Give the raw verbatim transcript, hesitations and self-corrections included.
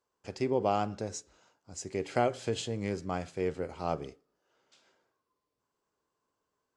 objetivo va antes, así que trout fishing is my favorite hobby.